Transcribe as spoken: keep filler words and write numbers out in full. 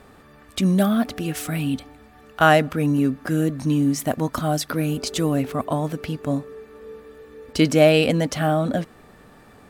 Do not be afraid. I bring you good news that will cause great joy for all the people. Today in the town of